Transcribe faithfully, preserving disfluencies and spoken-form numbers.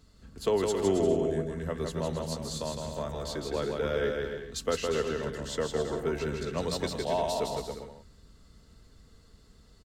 It's always cool when you, when you have those moments in the song and finally see the light of day, especially after going through several revisions and almost gets lost.